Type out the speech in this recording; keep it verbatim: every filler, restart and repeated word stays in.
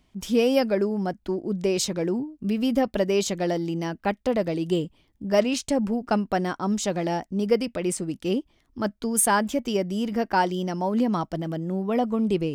ಧ್ಯೇಯಗಳು ಮತ್ತು ಉದ್ದೇಶಗಳು ವಿವಿಧ ಪ್ರದೇಶಗಳಲ್ಲಿನ ಕಟ್ಟಡಗಳಿಗೆ ಗರಿಷ್ಠ ಭೂಕಂಪನ ಅಂಶಗಳ ನಿಗದಿಪಡಿಸುವಿಕೆ ಮತ್ತು ಸಾಧ್ಯತೆಯ ದೀರ್ಘಕಾಲೀನ ಮೌಲ್ಯಮಾಪನವನ್ನು ಒಳಗೊಂಡಿವೆ.